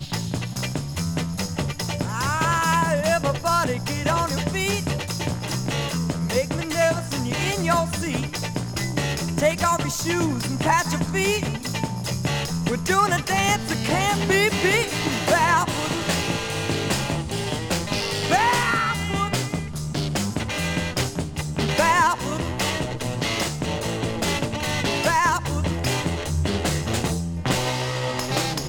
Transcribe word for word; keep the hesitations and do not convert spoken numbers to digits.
Ah, everybody get on your feet. Make me nervous when you're in your seat. Take off your shoes and pat your feet. We're doing a dance that can't be beat. Barefoot, barefoot, barefoot, barefoot.